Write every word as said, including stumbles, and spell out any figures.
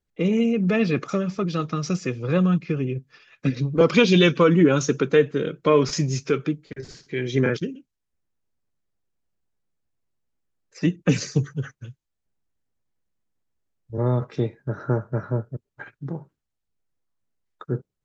Eh ben, c'est la première fois que j'entends ça, c'est vraiment curieux. Mais après, je l'ai pas lu, hein, c'est peut-être euh, pas aussi dystopique que ce que j'imagine. Si. Ah, ok. Bon, écoute.